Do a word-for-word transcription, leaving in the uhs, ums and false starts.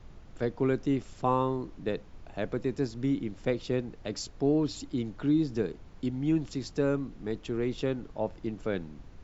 Faculty found that hepatitis B infection exposure increased the immune system maturation of infant.